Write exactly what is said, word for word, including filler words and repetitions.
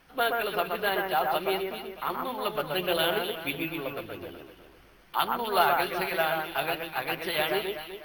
മക്കളെ സംവിധാനിച്ച ആ സമയത്ത് അന്നുള്ള ബന്ധങ്ങളാണ് പിന്നീടുള്ള ബന്ധങ്ങൾ. അന്നുള്ള അകൽച്ചകളാണ് അകൽച്ചയാണ്